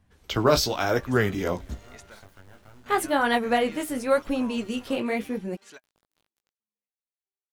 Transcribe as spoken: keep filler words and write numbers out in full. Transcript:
to Wrestle Addict Radio. How's it going, everybody? This is your Queen Bee, the Kate Murphy from the